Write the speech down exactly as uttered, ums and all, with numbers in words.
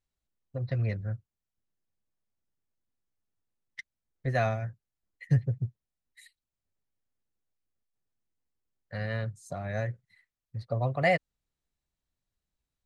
Năm trăm nghìn thôi. Bây giờ à trời ơi, còn con có đấy.